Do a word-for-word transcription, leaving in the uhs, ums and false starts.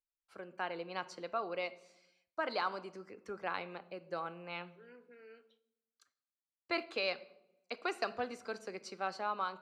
affrontare le minacce e le paure, parliamo di true crime e donne. Mm-hmm. Perché, e questo è un po' il discorso che ci facevamo anche